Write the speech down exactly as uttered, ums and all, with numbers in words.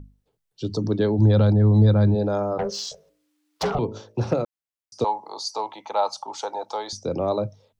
Že to bude umieranie, umieranie na, na stov, stovky krát skúšanie to isté, no ale